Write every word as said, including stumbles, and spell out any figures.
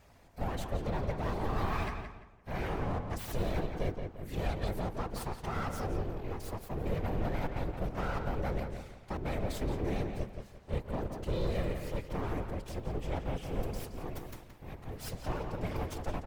Eu acho que o grande barulho é o paciente vier voltar para sua casa, na sua família, uma mulher bem cuidada, onde ele está bem emocionalmente, enquanto que ele fica, a partir de um diabetes, quando se trata de radioterapia.